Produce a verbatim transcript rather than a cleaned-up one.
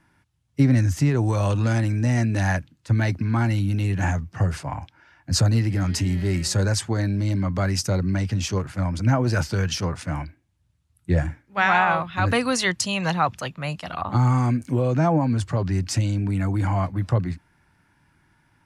even in the theatre world, learning then that to make money, you needed to have a profile. And so I needed to get on T V. So that's when me and my buddy started making short films. And that was our third short film. Yeah. Wow. How big was your team that helped like make it all? Um, well, that one was probably a team. We, you know, we, we probably...